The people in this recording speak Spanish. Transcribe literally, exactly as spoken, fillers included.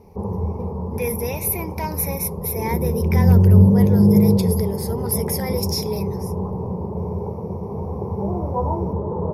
Desde ese entonces se ha dedicado a promover los derechos de los homosexuales chilenos.